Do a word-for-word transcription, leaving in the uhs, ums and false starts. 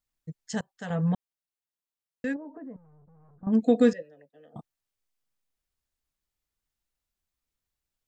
言っちゃったら、ま、中国人なのかな、韓国人なのかな。